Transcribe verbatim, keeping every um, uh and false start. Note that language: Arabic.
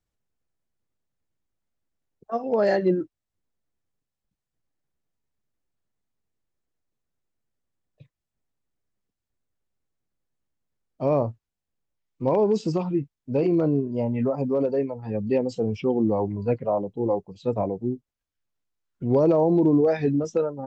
هو يعني اه ما هو بص يا صاحبي، دايما يعني الواحد ولا دايما هيقضيها مثلا شغل او مذاكره على طول او كورسات على طول، ولا عمره الواحد مثلا